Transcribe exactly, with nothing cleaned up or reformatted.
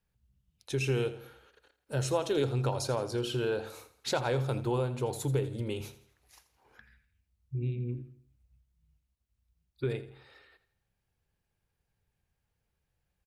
就是呃，说到这个就很搞笑，就是上海有很多的那种苏北移民。嗯，对，